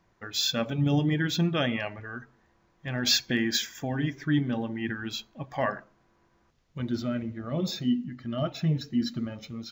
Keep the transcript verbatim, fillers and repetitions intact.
are seven millimeters in diameter and are spaced forty-three millimeters apart. When designing your own seat, you cannot change these dimensions